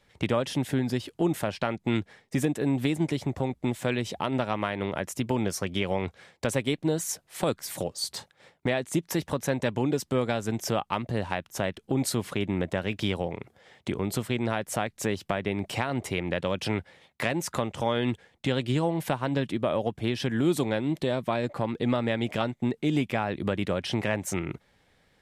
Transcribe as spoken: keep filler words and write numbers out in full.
Die Deutschen fühlen sich unverstanden. Sie sind in wesentlichen Punkten völlig anderer Meinung als die Bundesregierung. Das Ergebnis? Volksfrust. Mehr als siebzig Prozent der Bundesbürger sind zur Ampelhalbzeit unzufrieden mit der Regierung. Die Unzufriedenheit zeigt sich bei den Kernthemen der Deutschen. Grenzkontrollen. Die Regierung verhandelt über europäische Lösungen. Derweil kommen immer mehr Migranten illegal über die deutschen Grenzen.